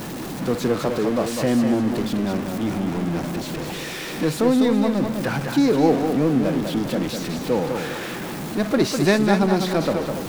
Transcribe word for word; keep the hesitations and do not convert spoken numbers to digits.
どちらかといえば専門的な日本語になってきて、でそういうものだけを読んだり聞いたりしてるとやっぱり自然な話し方を